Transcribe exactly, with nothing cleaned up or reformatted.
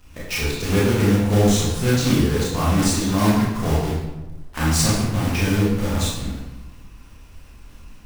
Lectures delivered in the course of thirty years by Missus Margaret Corby and suffered by Joe Burston.